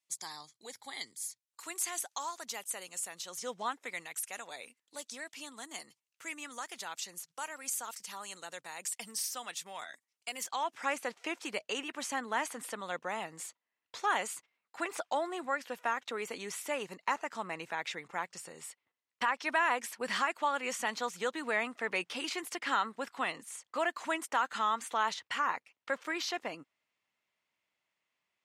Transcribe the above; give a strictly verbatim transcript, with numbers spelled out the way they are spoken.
style with Quince. Quince has all the jet-setting essentials you'll want for your next getaway, like European linen, premium luggage options, buttery soft Italian leather bags, and so much more. And is all priced at fifty to eighty percent less than similar brands. Plus, Quince only works with factories that use safe and ethical manufacturing practices. Pack your bags with high-quality essentials you'll be wearing for vacations to come with Quince. Go to quince.com slash pack for free shipping.